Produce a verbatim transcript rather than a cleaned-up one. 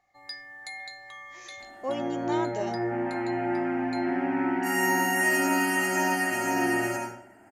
Ой, не надо.